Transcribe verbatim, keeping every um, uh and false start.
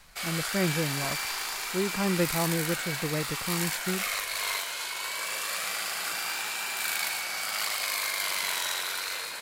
I'm a stranger in York. Will you kindly tell me which is the way to Coney Street?